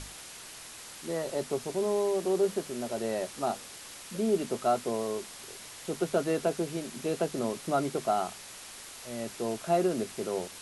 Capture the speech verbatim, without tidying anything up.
で、えっと、そこの労働施設の中で、まあ、ビールとか、あと、ちょっとした贅沢品、贅沢のつまみとか、えっと、買えるんですけど、